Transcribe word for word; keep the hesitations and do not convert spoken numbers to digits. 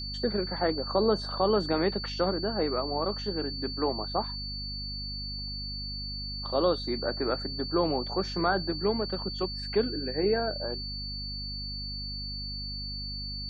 مش تفرق في حاجة، خلّص خلّص جامعتك الشهر ده هيبقى ما وراكش غير الدبلومة صح؟ خلاص يبقى تبقى في الدبلومة وتخش مع الدبلومة تاخد soft skill اللي هي